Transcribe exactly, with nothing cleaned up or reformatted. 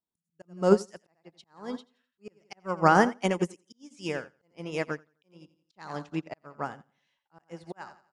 the most effective challenge we have ever run, and it was easier than any ever any challenge we've ever run uh, as well.